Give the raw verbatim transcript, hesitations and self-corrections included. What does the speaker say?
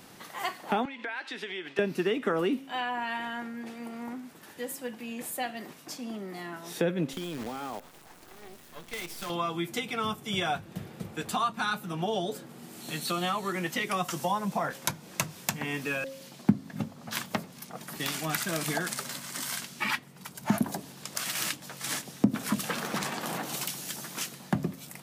How many batches have you done today, Carly? Um, this would be seventeen now. seventeen, wow. Okay, so uh, we've taken off the, uh, the top half of the mold, and so now we're going to take off the bottom part. And, uh, okay, watch out here.